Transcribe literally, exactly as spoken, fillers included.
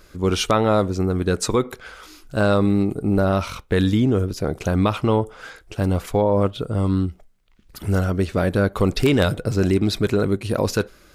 wurde schwanger, wir sind dann wieder zurück ähm, nach Berlin oder beziehungsweise Kleinmachnow, kleiner Vorort. Ähm, und dann habe ich weiter containert, also Lebensmittel wirklich aus der